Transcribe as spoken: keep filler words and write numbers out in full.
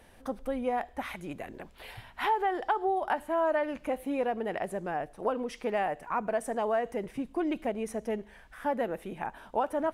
القبطية تحديدا. هذا الأب أثار الكثير من الأزمات والمشكلات عبر سنوات في كل كنيسة خدم فيها وتنقل